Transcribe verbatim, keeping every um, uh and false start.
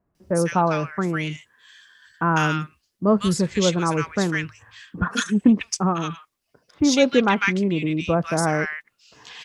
So we call her a friend. Um, mostly because she wasn't always friendly. um, she lived in my community, bless her heart.